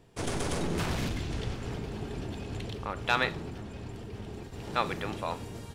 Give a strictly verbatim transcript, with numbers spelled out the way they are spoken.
Oh, damn it. That'll be done for.